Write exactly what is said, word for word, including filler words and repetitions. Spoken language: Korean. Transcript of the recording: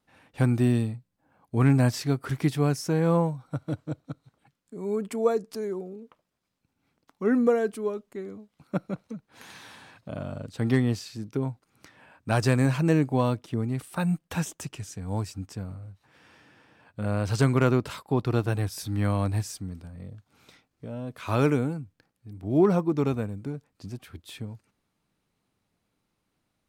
현디, 오늘 날씨가 그렇게 좋았어요? 어, 좋았어요. 얼마나 좋았게요. 아, 정경혜 씨도 낮에는 하늘과 기온이 판타스틱했어요. 어, 진짜. 아, 자전거라도 타고 돌아다녔으면 했습니다. 예. 아, 가을은 뭘 하고 돌아다녀도 진짜 좋죠.